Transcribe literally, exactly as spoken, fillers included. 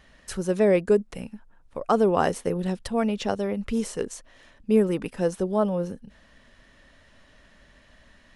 This was a very good thing, for otherwise they would have torn each other in pieces, merely because the one was